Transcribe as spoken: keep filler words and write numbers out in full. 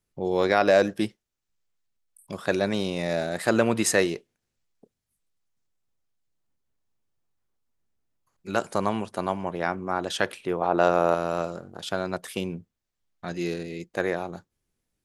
ووجع لي قلبي، وخلاني آه، خلى مودي سيء. لا، تنمر تنمر يا عم، على شكلي وعلى عشان انا تخين. عادي يتريق على